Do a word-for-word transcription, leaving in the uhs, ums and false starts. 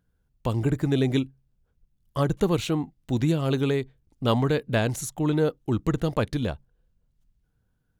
പങ്കെടുക്കുന്നില്ലെങ്കിൽ അടുത്ത വർഷം പുതിയ ആളുകളെ നമ്മുടെ ഡാൻസ് സ്കൂളിന് ഉൾപ്പെടുത്താൻ പറ്റില്ല.